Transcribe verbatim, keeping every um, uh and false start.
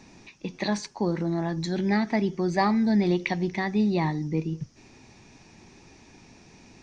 e trascorrono la giornata riposando nelle cavità degli alberi.